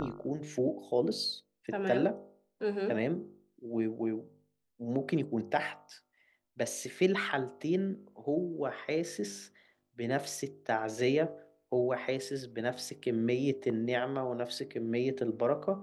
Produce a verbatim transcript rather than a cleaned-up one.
يكون فوق خالص في تمام. التلة، مهم. تمام، و- و- وممكن يكون تحت. بس في الحالتين هو حاسس بنفس التعزية، هو حاسس بنفس كمية النعمة ونفس كمية البركة.